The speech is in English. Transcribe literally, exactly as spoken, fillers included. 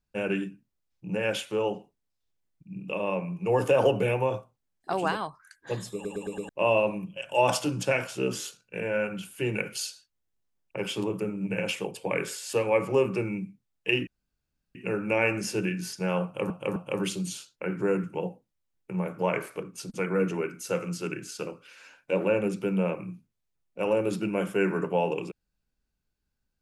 Cincinnati, Nashville, um, North Alabama. Oh, wow. Um, Austin, Texas, and Phoenix. I actually lived in Nashville twice. So I've lived in eight or nine cities now ever, ever, ever since I graduated, well, in my life, but since I graduated, seven cities. So Atlanta's been, um, Atlanta's been my favorite of all those.